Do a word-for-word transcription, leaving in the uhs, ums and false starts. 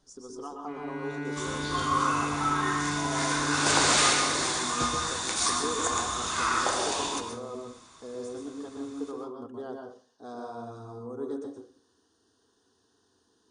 بس بصراحة استنى كده لغاية ما رجعت ورجعت